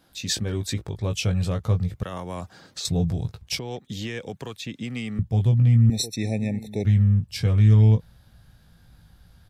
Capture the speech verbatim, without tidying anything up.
či smerujúcich potlačania základných práv a slobôd. Čo je oproti iným podobným stíhaniam, ktorým čelil,